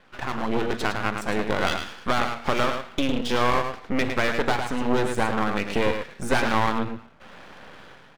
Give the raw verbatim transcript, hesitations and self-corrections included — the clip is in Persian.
تمایل به چند همسری دارن و حالا اینجا محوریت بحثمون روی زنانه که زنان